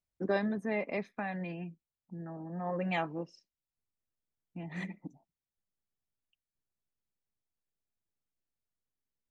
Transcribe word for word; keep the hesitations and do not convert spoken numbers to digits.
Dói, mas é, é funny. Não, não alinhava-se. Yeah.